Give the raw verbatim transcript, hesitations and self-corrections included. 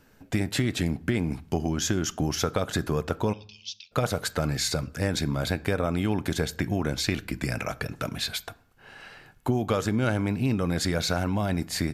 Xi Jinping puhui syyskuussa kaksituhattakolmetoista Kazakstanissa ensimmäisen kerran julkisesti uuden silkkitien rakentamisesta. Kuukausi myöhemmin Indonesiassa hän mainitsi